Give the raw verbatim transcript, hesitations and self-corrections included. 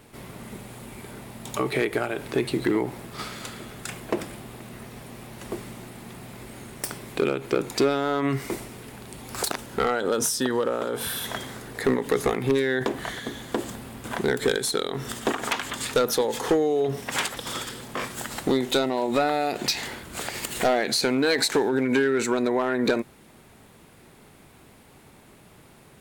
Okay, got it. Thank you, Google. Da, da, da, da. All right, let's see what I've come up with on here. Okay, so that's all cool. We've done all that. All right, so next what we're going to do is run the wiring down